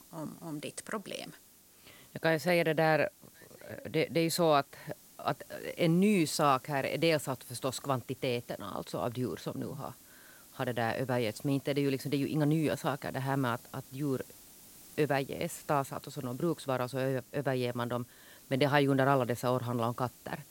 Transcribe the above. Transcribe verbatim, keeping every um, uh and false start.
om, om ditt problem. Jag kan ju säga det där, det, det är ju så att, att en ny sak här är dels att förstås kvantiteten alltså av djur som nu har, har det där övergetts. Men inte, det, är ju liksom, det är ju inga nya saker det här med att, att djur överges. Tas alltså som någon bruksvara så överger man dem. Men det har ju under alla dessa år handlat om katter.